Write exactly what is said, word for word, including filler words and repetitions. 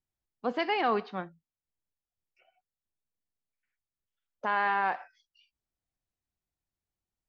Você ganhou a última. Tá.